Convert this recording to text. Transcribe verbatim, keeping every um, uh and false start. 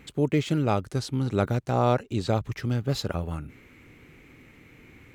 Transportation لاگتس منٛز لگاتار اضافہٕ چھ مےٚ ویسراوان۔